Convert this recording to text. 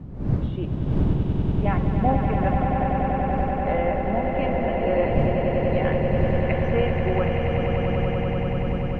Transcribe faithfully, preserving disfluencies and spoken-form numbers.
شيء. يعني ممكن ممكن يعني إحساس هو